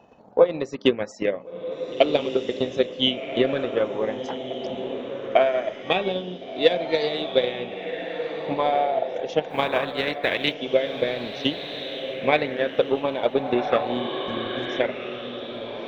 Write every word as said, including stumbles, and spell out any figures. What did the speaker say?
wa'inda suke masu yawa. Allah madaukakin sarki ya mana jagoranci. Malam ya riga ya yi bayani kuma Sheikh Malam Ali ya yi ta'aliki bayan bayanin shi. Malam ya taɓo mana abin da ya shafi shar